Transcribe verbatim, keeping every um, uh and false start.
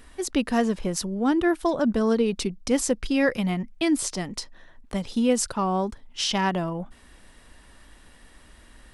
It is because of his wonderful ability to disappear in an instant that he is called Shadow.